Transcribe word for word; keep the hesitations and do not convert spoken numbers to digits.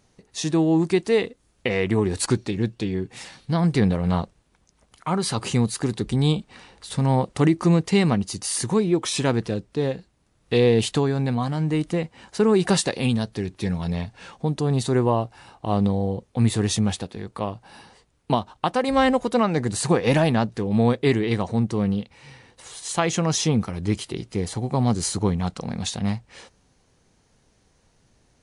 指導を受けて、えー、料理を作っているっていう、なんて言うんだろうな。ある作品を作るときに、その取り組むテーマについてすごいよく調べてあって、えー、人を呼んで学んでいて、それを活かした絵になってるっていうのがね、本当にそれは、あの、お見それしましたというか、まあ、当たり前のことなんだけど、すごい偉いなって思える絵が本当に、最初のシーンからできていて、そこがまずすごいなと思いましたね。